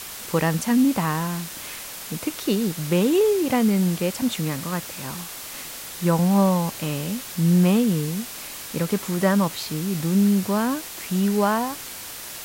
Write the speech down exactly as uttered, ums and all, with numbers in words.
보람찹니다. 특히 매일이라는 게 참 중요한 것 같아요. 영어에 매일 이렇게 부담 없이 눈과 귀와